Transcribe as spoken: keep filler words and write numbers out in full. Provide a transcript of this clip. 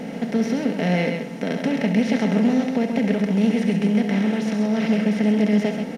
Атосу только бир жака бурмалап коет да, бирок негизги динде пайгамбар саллаллаху алейхи ва саллям деп жазат.